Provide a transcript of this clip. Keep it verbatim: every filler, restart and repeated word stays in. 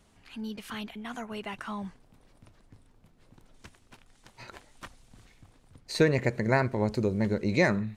I need to find another way back home. Szörnyeket meg lámpával tudod meg... Igen?